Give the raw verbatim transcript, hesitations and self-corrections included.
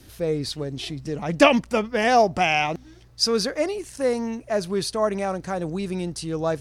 face when she did, I dumped the mail bag. So is there anything, as we're starting out and kind of weaving into your life,